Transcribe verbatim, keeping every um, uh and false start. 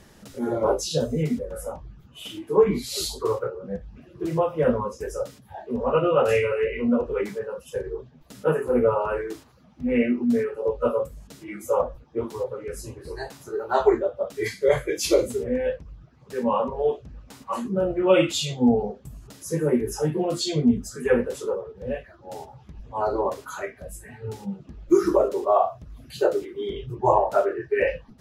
だからあっちじゃねえみたいなさ、ひどいことだったからね。本当にマフィアの街でさ、でもマラドーナの映画でいろんなことが有名になってきたけど、なぜ彼がああいうね、運命をたどったかっていうさ、よくわかりやすいけどね。それがナポリだったっていうのが一番ですよね。でもあの、あんなに弱いチームを世界で最高のチームに作り上げた人だからね。もうマラドーナの彼ですね。うん、ブフバルとか来た時にご飯を食べてて、